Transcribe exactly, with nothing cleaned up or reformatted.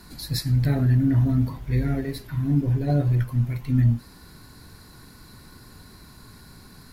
Se sentaban en unos bancos plegables a ambos lados del compartimento.